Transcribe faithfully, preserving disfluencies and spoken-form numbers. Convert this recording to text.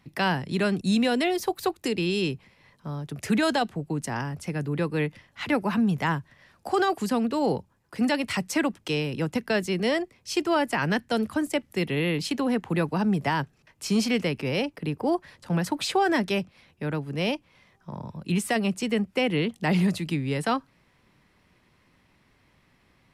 그러니까 이런 이면을 속속들이 어, 좀 들여다보고자 제가 노력을 하려고 합니다. 코너 구성도 굉장히 다채롭게 여태까지는 시도하지 않았던 컨셉들을 시도해 보려고 합니다. 진실되게 그리고 정말 속 시원하게 여러분의 어, 일상에 찌든 때를 날려주기 위해서